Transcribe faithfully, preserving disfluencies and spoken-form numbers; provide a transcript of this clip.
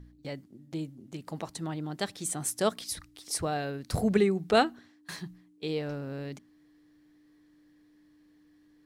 il y a des, des comportements alimentaires qui s'instaurent, qu'ils, qu'ils soient troublés ou pas. Et... Euh,